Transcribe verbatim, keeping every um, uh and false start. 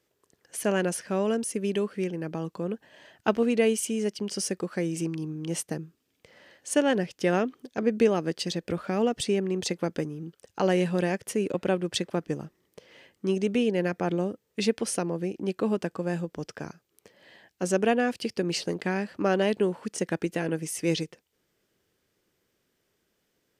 Selena s Chaolem si vyjdou chvíli na balkon a povídají si, zatímco se kochají zimním městem. Selena chtěla, aby byla večeře pro Chaola příjemným překvapením, ale jeho reakce ji opravdu překvapila. Nikdy by jí nenapadlo, že po Samovi někoho takového potká. A zabraná v těchto myšlenkách má najednou chuť se kapitánovi svěřit.